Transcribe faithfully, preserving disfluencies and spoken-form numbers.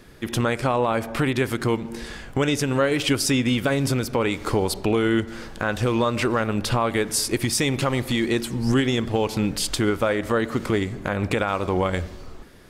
To make our life pretty difficult. When he's enraged, you'll see the veins on his body course blue, and he'll lunge at random targets. If you see him coming for you, it's really important to evade very quickly and get out of the way.